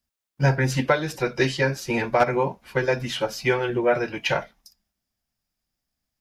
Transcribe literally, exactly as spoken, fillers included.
La principal estrategia, sin embargo, fue la disuasión en lugar de luchar.